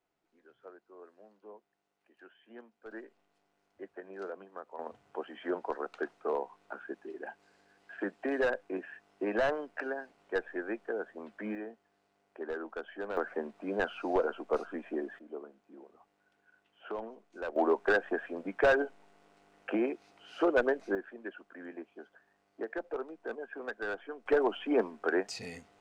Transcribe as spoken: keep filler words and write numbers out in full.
y lo sabe todo el mundo, que yo siempre he tenido la misma posición con respecto a Cetera. Cetera es el ancla que hace décadas impide que la educación argentina suba a la superficie del siglo veintiuno. Son la burocracia sindical que solamente defiende sus privilegios. Y acá permítame hacer una aclaración que hago siempre, sí.